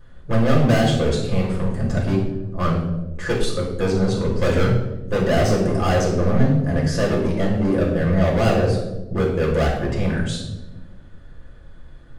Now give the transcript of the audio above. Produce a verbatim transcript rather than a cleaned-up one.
When young bachelors came from Kentucky on trips of business or pleasure, they dazzled the eyes of the women and excited the envy of their male rivals with their black retainers.